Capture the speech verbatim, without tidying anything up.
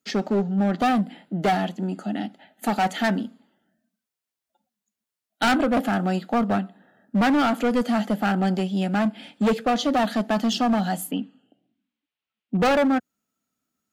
شکوه مردن درد می کند. فقط همین. امر بفرمایید قربان. من و افراد تحت فرماندهی من یک بارچه در خدمت شما هستیم. بار ما